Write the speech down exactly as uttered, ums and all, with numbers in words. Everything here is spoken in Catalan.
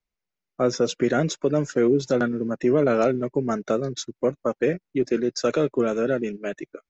Els aspirants poden fer ús de la normativa legal no comentada en suport paper i utilitzar calculadora aritmètica.